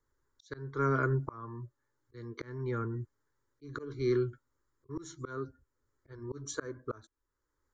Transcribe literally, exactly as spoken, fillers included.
Central and Palm, then Canyon, Eagle Hill, Roosevelt, and Woodside Plaza.